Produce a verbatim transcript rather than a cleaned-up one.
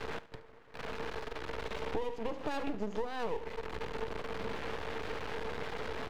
Я тебе ставлю дизлайк.